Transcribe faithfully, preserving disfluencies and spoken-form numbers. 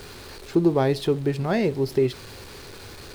শুধু বাইশ চব্বিশ নয়, একুশ তেইশ